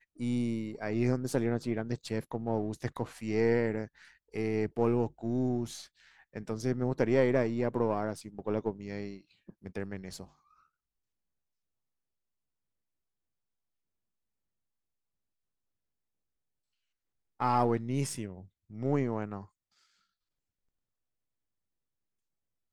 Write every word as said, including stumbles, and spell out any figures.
Y ahí es donde salieron así grandes chefs como Auguste Escoffier, eh, Paul Bocuse. Entonces me gustaría ir ahí a probar así un poco la comida y meterme en eso. Ah, buenísimo. Muy bueno.